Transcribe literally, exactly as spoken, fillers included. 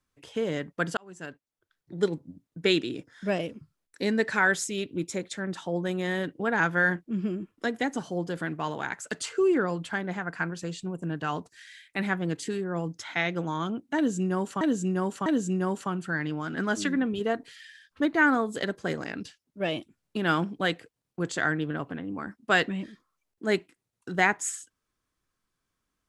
kid, but it's always a little baby. Right. In the car seat, we take turns holding it, whatever. Mm-hmm. Like that's a whole different ball of wax. A two-year-old trying to have a conversation with an adult and having a two-year-old tag along, that is no fun. That is no fun. That is no fun for anyone, unless mm-hmm. you're going to meet at McDonald's at a Playland. Right. You know, like, which aren't even open anymore. But right. like, that's,